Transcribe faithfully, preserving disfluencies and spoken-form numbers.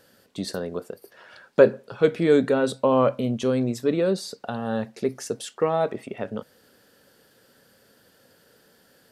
do something with it. But hope you guys are enjoying these videos. Uh, click subscribe if you have not.